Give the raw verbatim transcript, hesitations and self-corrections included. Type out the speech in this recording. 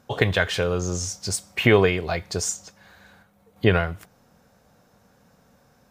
conjecture. This is just purely like just, you know,